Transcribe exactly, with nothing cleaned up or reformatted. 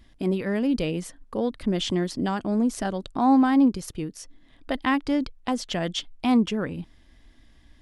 In the early days, gold commissioners not only settled all mining disputes, but acted as judge and jury.